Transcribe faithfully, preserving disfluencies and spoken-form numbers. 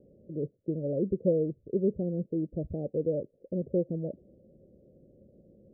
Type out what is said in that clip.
this generally, because every time I see you pop up, whether it's in a talk I'm watching